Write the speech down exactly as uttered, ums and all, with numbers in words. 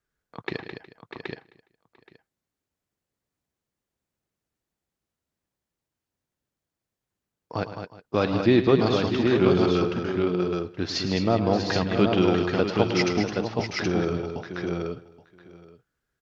Ok, ok, ok. Ouais, ouais. Bah, l'idée est bonne, hein, surtout que le, le, le cinéma manque un peu de plateforme, je trouve, pour que, pour que